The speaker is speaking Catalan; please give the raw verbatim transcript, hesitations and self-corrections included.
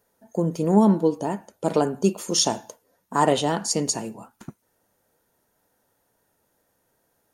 Continua envoltat per l'antic fossat, ara ja sense aigua.